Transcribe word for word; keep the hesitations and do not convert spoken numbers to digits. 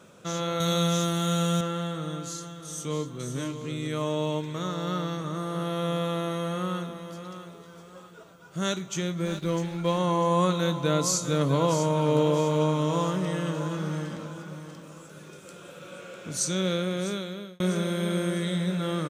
صبح قیامت هر که به دنبال دسته های حسین